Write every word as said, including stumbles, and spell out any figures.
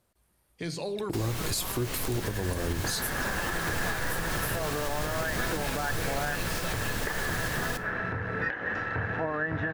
His older love is fruitful of alarms. Oh, bro, I ain't going back to left. Full engine.